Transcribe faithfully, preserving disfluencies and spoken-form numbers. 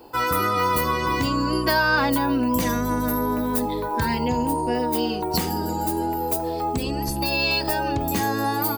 നിന്ദാനം ഞാൻ അനുഭവിച്ചു, നിൻ സ്നേഹം ഞാൻ